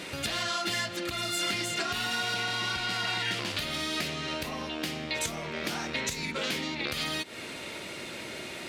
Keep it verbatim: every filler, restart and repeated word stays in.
Down at the grocery store. Talk like a T-bird.